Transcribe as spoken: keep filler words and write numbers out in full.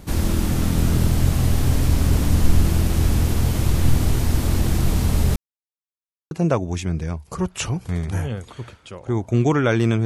한다고 보시면 돼요. 그렇죠. 네. 네, 그렇겠죠. 그리고 공고를 날리는